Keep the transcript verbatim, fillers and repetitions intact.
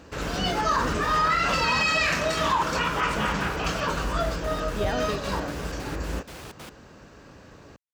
The alligator.